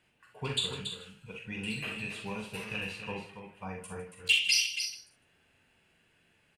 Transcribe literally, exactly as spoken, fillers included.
quiver, but really this was the telescope vibrator.